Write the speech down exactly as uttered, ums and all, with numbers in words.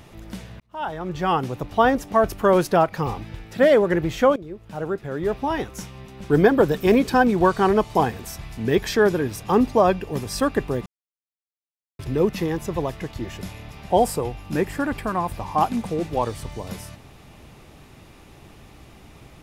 Hi, I'm John with Appliance Parts Pros dot com. Today we're going to be showing you how to repair your appliance. Remember that anytime you work on an appliance, make sure that it is unplugged or the circuit breaker. There's no chance of electrocution. Also, make sure to turn off the hot and cold water supplies.